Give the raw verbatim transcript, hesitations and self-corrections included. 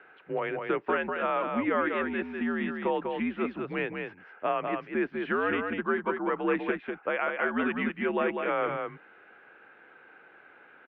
And so, friends, uh, we are in this series called Jesus Wins. Um, it's this journey to the great book of Revelation. Like, I, I really do feel like um,